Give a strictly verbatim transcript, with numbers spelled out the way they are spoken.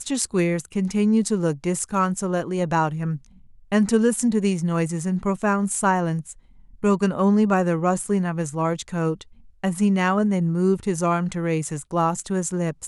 Mister Squeers continued to look disconsolately about him, and to listen to these noises in profound silence, broken only by the rustling of his large coat, as he now and then moved his arm to raise his glass to his lips.